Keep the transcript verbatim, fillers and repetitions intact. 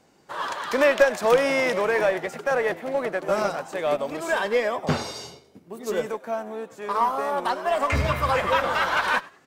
근데 일단 저희 노래가 이렇게 색다르게 편곡이 됐다는 것 자체가 너무. 이 노래 아니에요? 무슨 노래? 지독한 우울증 때문에. 아, 남자랑 정신이 없어가지고.